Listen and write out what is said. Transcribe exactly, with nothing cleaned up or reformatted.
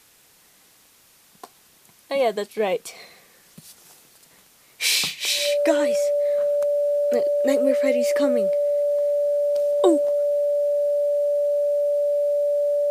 Oh yeah, that's right. Shh, shh, guys! N Nightmare Freddy's coming. Oh!